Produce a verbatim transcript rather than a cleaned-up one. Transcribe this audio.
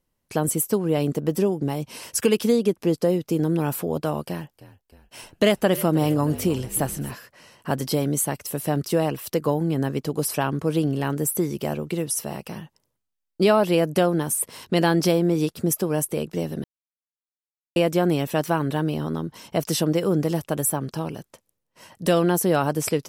Lands historia inte bedrog mig skulle kriget bryta ut inom några få dagar. Berättade för mig en gång till, Sassenach, hade Jamie sagt för femtioelfte gången när vi tog oss fram på ringlande stigar och grusvägar. Jag red Donas medan Jamie gick med stora steg bredvid mig. Red jag ner för att vandra med honom eftersom det underlättade samtalet. Donas och jag hade slutit